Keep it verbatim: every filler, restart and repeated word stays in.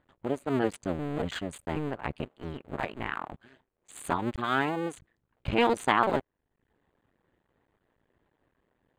What is the most delicious thing that I could eat right now? Sometimes, kale salad.